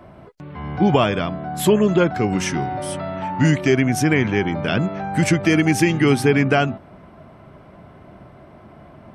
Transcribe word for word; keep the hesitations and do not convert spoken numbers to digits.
Bu bayram sonunda kavuşuyoruz. Büyüklerimizin ellerinden, küçüklerimizin gözlerinden